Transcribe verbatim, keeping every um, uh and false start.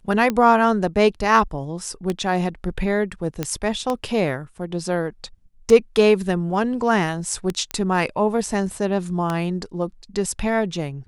When I brought on the baked apples, which I had prepared with especial care for dessert, Dick gave them one glance which to my oversensitive mind looked disparaging.